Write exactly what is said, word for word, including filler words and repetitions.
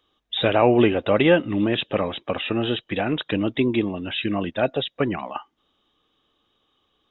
Serà obligatòria només per a les persones aspirants que no tinguin la nacionalitat espanyola.